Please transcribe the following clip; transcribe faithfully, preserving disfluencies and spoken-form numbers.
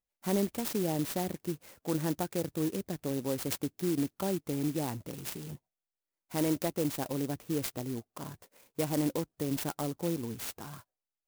Hänen käsiään särki, kun hän takertui epätoivoisesti kiinni kaiteen jäänteisiin. Hänen kätensä olivat hiestäliukkaat, ja hänen otteensa alkoi luistaa.